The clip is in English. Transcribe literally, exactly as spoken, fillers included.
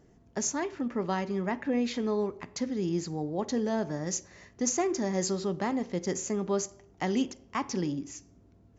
Aside from providing recreational activities for water lovers, the centre has also benefited Singapore's elite athletes.